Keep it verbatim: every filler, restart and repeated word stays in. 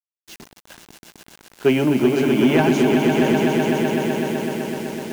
그 이유는 이것을 이해할 수 없습니다.